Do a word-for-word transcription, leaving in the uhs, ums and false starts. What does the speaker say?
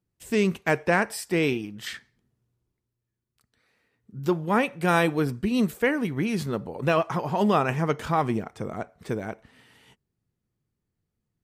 think at that stage, the white guy was being fairly reasonable. Now, hold on, I have a caveat to that. To that.